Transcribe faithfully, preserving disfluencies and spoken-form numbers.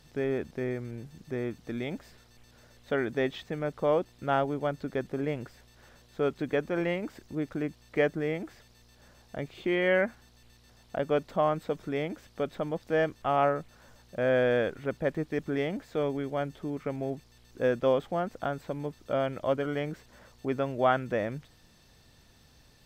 the the the, the links, sorry, the H T M L code. Now we want to get the links. So to get the links, we click get links, and here I got tons of links, but some of them are uh, repetitive links, so we want to remove uh, those ones, and some of uh, other links we don't want them.